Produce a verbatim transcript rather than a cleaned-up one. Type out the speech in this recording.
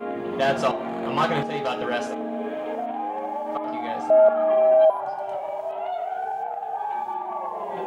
That's all. I'm not going to tell you about the rest of it. Fuck you guys.